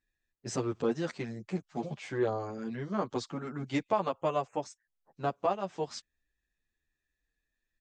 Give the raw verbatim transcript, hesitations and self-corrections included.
Et ça veut pas dire qu'ils qu'ils pourront tuer un, un humain, parce que le, le guépard n'a pas la force, n'a pas la force